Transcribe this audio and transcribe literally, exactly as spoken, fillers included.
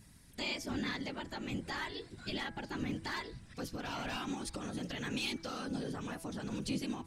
De zona departamental y la departamental, pues por ahora vamos con los entrenamientos, nos estamos esforzando muchísimo.